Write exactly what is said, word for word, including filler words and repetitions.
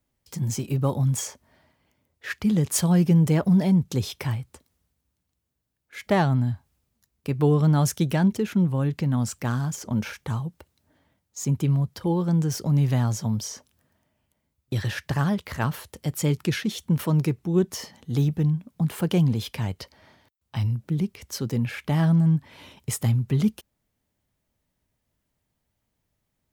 Sie über uns, stille Zeugen der Unendlichkeit. Sterne, geboren aus gigantischen Wolken aus Gas und Staub, sind die Motoren des Universums. Ihre Strahlkraft erzählt Geschichten von Geburt, Leben und Vergänglichkeit. Ein Blick zu den Sternen ist ein Blick